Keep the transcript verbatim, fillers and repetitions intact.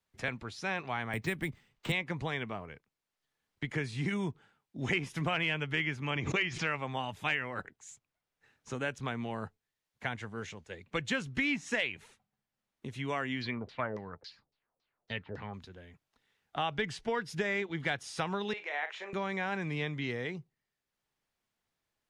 ten percent. Why am I tipping? Can't complain about it because you waste money on the biggest money waster of them all, fireworks. So that's my more controversial take. But just be safe if you are using the fireworks at your home today. Uh, big sports day. We've got Summer League action going on in the N B A.